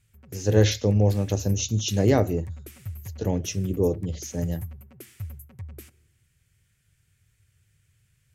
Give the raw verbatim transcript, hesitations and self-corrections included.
Zresztą można czasem śnić na jawie, wtrącił niby od niechcenia.